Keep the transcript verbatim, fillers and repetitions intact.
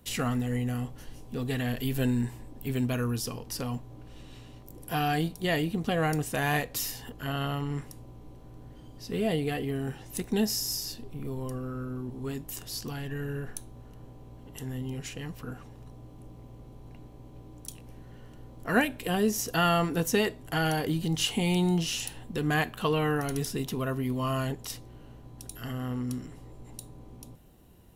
on there, you know, you'll get a even even better result. So uh, yeah, you can play around with that. Um, so yeah, you got your thickness, your width slider, and then your chamfer. Alright guys, um, that's it. Uh, you can change the matte color obviously to whatever you want. Um,